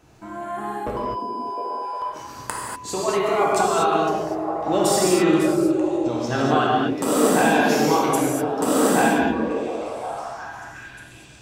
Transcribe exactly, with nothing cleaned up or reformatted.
สวัสดีครับท่าน We'll see you never mind